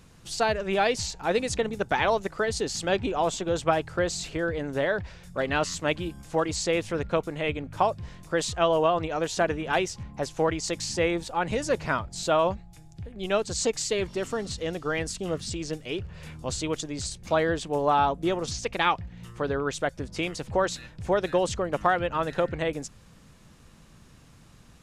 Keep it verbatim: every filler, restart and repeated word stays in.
side of the ice, I think it's going to be the battle of the Chris's. Smeggy also goes by Chris here and there. Right now, Smeggy, forty saves for the Copenhagen Cult. Chris L O L on the other side of the ice has forty-six saves on his account. So, you know, it's a six-save difference in the grand scheme of Season eight. We'll see which of these players will uh, be able to stick it out for their respective teams. Of course, for the goal-scoring department on the Copenhagen